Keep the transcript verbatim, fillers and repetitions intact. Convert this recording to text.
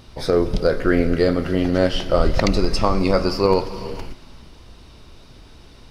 Also that green, gamma green mesh, uh, you come to the tongue, you have this little